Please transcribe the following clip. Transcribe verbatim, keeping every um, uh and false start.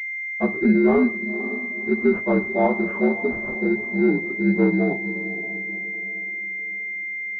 At Eland, it is by far the shortest state route in Vermont.